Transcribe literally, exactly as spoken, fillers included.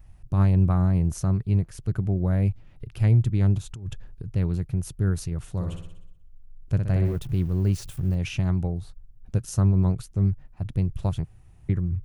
By and by, in some inexplicable way, it came to be understood that there was a conspiracy afloat, that they were to be released from their shambles, that some amongst them had been plotting freedom.